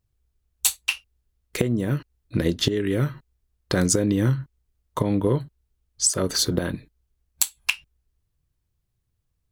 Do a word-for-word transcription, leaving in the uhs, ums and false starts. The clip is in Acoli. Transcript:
Kenya, Nigeria, Tanzania, Congo, South Sudan.